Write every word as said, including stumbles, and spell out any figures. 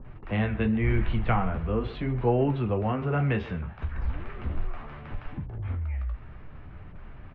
and the new Kitana. Those two golds are the ones that I'm missing.